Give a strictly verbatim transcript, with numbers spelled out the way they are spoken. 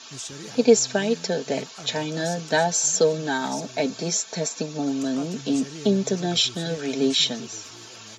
It is vital that China does so now at this testing moment in international relations.